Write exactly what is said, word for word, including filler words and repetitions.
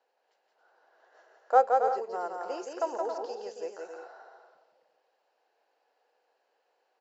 Как будет на английском русский язык?